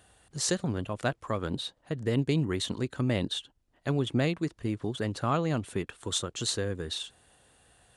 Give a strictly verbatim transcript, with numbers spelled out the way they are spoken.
The settlement of that province had then been recently commenced, and was made with peoples entirely unfit for such a service.